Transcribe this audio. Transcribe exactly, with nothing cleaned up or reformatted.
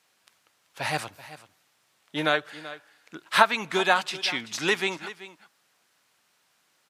For heaven. For heaven. You know, you know, having good attitudes, living